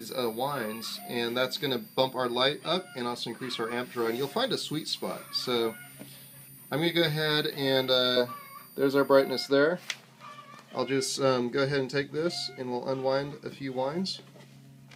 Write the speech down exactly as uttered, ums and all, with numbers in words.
Uh, winds, and that's going to bump our light up and also increase our amp draw, and you'll find a sweet spot. So I'm going to go ahead and uh, there's our brightness there. I'll just um, go ahead and take this and we'll unwind a few winds.